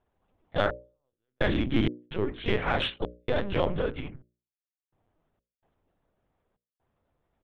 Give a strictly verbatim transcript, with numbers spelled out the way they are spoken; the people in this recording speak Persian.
در لیگ ترکیه هشت بازی انجام دادیم.